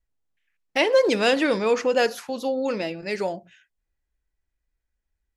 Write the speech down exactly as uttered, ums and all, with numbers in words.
哎，那你们就有没有说在出租屋里面有那种